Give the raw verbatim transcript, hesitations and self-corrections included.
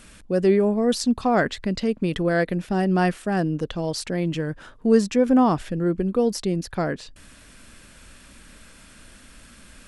Whether your horse and cart can take me to where I can find my friend, the tall stranger, who is driven off in Reuben Goldstein's cart.